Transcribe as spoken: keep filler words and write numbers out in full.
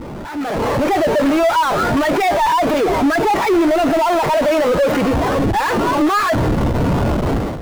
مكان الدبليو ار مكان ادري مكان اي منظمه الله خلق هنا بتقول كده ها ما